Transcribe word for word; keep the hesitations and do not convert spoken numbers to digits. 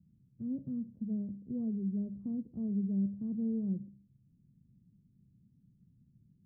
I asked her what the cause of the trouble was.